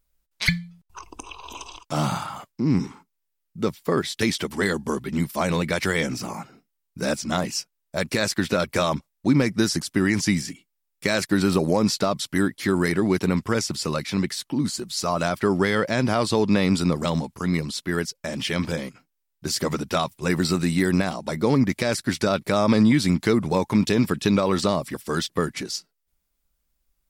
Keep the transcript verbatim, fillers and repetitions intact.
Ah, mmm. The first taste of rare bourbon you finally got your hands on. That's nice. At Caskers dot com, we make this experience easy. Caskers is a one-stop spirit curator with an impressive selection of exclusive, sought-after, rare, and household names in the realm of premium spirits and champagne. Discover the top flavors of the year now by going to Caskers dot com and using code welcome ten for ten dollars off your first purchase.